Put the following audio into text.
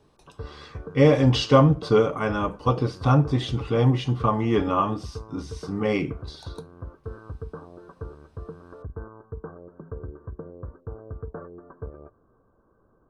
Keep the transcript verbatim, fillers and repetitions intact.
Er entstammte einer protestantischen flämischen Familie namens Smedt.